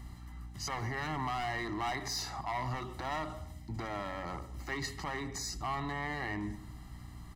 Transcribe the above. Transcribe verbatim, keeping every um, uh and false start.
So here are my lights all hooked up, the face plates on there, and